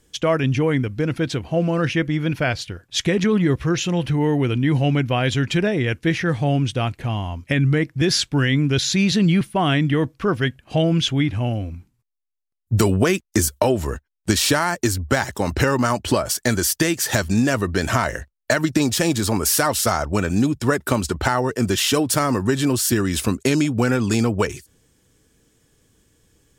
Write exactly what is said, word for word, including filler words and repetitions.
Start enjoying the benefits of homeownership even faster. Schedule your personal tour with a new home advisor today at Fisher Homes dot com and make this spring the season you find your perfect home sweet home. The wait is over. The Chi is back on Paramount Plus, and the stakes have never been higher. Everything changes on the South Side when a new threat comes to power in the Showtime original series from Emmy winner Lena Waithe.